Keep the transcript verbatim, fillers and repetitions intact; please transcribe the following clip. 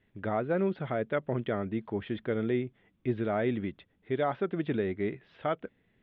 Gaza ਨੂੰ ਸਹਾਇਤਾ ਪਹੁੰਚਾਉਣ ਦੀ ਕੋਸ਼ਿਸ਼ ਕਰਨ ਲਈ ਇਜ਼ਰਾਈਲ ਵਿੱਚ ਹਿਰਾਸਤ ਵਿੱਚ ਲਏ ਗਏ ਸੱਤ